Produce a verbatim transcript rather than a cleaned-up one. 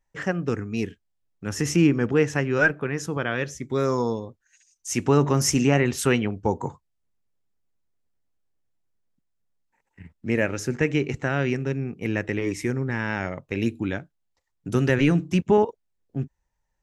dejan dormir. No sé si me puedes ayudar con eso para ver si puedo, si puedo conciliar el sueño un poco. Mira, resulta que estaba viendo en, en la televisión una película donde había un tipo, un